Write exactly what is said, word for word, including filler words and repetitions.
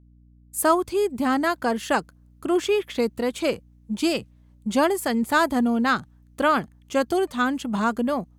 સૌથી ધ્યાનાકર્ષક કૃષિક્ષેત્ર છે, જે જળ સંસાધનોના ત્રણ ચતુર્થાંશ ભાગનો